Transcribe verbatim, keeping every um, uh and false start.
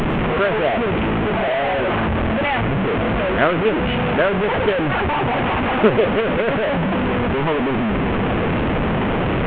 Press that. That was just, that was just spin.